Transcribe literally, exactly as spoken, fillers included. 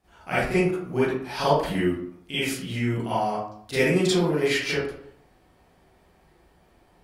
I think would help you if you are getting into a relationship